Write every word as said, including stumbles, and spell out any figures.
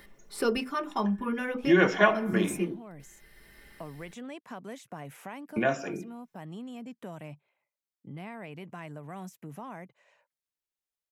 ছবিখন সম্পূৰ্ণৰূপে You have helped me. Originally published by Franco Nothing. Cosimo Panini Editore, narrated by Laurence Bouvard.